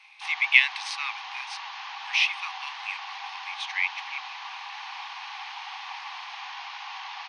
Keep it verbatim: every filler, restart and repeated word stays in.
He began to sob at this, for she felt lonely among all these strange people.